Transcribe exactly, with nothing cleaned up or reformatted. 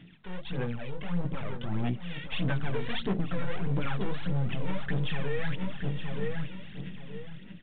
Trecere înaintea împăratului și dacă găsește cu care împăratul să mântuiască în cerea, în cerea,